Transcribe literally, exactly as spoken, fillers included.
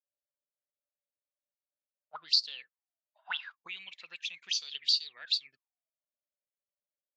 Abi, işte, hah, bu yumurtada çünkü şöyle bir şey var. Şimdi